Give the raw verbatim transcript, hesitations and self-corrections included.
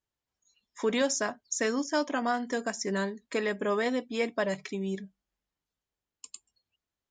Furiosa, seduce a otro amante ocasional que le provee de piel para escribir.